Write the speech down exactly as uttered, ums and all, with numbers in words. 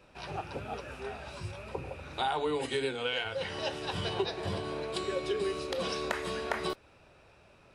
Ah, we won't get into that.